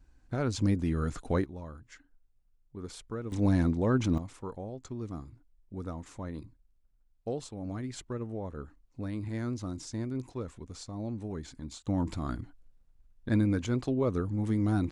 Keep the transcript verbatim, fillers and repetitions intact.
God has made the earth quite large, with a spread of land large enough for all to live on, without fighting. Also a mighty spread of water, laying hands on sand and cliff with a solemn voice in storm time, and in the gentle weather moving men